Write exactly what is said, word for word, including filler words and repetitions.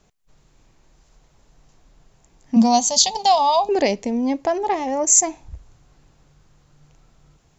голосочек добрый ты мне понравился